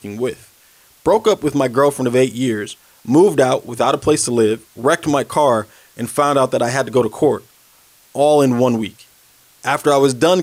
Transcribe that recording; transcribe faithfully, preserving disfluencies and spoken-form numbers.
with. Broke up with my girlfriend of eight years, moved out without a place to live, wrecked my car, and found out that I had to go to court. All in one week. After I was done